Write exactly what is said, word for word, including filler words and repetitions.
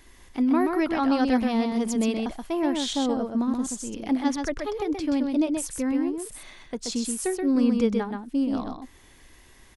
And Margaret, on the other hand, has made a fair show of modesty, and has pretended to an inexperience that she certainly did not feel.